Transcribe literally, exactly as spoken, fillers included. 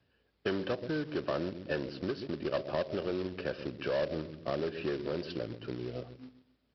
Im Doppel gewann Anne Smith mit ihrer Partnerin Cathy Jordan alle vier Grand-Slam-Turniere.